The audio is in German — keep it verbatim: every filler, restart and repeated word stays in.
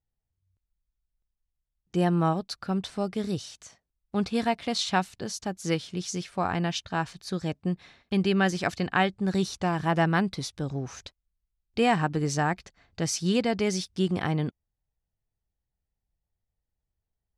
Der Mord kommt vor Gericht, und Herakles schafft es tatsächlich, sich vor einer Strafe zu retten, indem er sich auf den alten Richter Rhadamanthys beruft. Der habe gesagt, dass jeder, der sich gegen einen